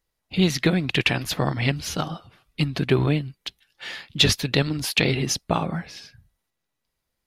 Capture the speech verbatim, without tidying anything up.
He's going to transform himself into the wind just to demonstrate his powers.